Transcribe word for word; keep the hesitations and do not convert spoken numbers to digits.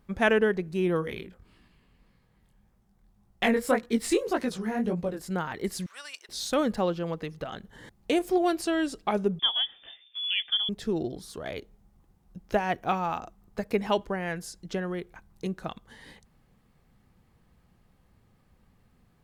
competitor to Gatorade. And it's like, it seems like it's random, but it's not. It's really, it's so intelligent what they've done. Influencers are the tools, right? That uh that can help brands generate income.